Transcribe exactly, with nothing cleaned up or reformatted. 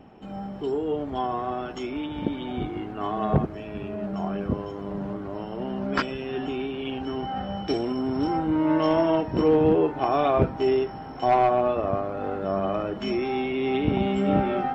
তোমারি নামে নয়ন মেলিন পুণ্য প্রভাতে আজি